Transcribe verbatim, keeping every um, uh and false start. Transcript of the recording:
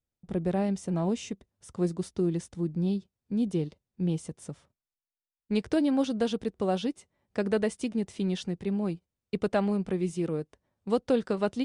Пробираемся на ощупь сквозь густую листву дней, недель, месяцев. Никто не может даже предположить, когда достигнет финишной прямой, и потому импровизирует. Вот только в отличие